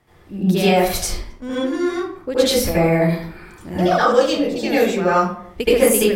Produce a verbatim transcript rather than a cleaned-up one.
gift, mm-hmm. which, which is fair. Uh, yeah, well, you, he knows you well. Because he